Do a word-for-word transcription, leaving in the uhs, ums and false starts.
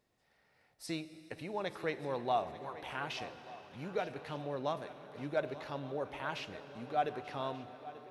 See, if you want to create more love, more passion, you got to become more loving. You got to become more passionate. You got to become